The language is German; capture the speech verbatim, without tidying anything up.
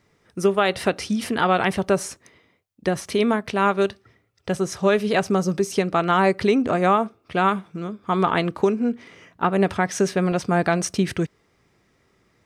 so weit vertiefen, aber einfach, dass das Thema klar wird, dass es häufig erstmal so ein bisschen banal klingt. Oh ja, klar, ne, haben wir einen Kunden. Aber in der Praxis, wenn man das mal ganz tief durch